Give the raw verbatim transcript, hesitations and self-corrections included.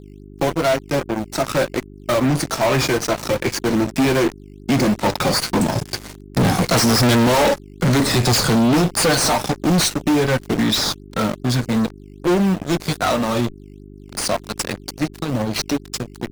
vorbereiten und Sachen, äh, musikalische Sachen experimentieren in dem Podcast-Format. Ja, also dass wir mal wirklich das können nutzen, Sachen ausprobieren, für uns herausfinden, äh, um wirklich auch neue Sachen zu entwickeln, neue Stücke zu entwickeln.